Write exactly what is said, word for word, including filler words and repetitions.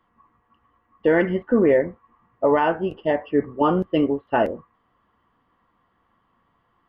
During his career, Arazi captured one singles title.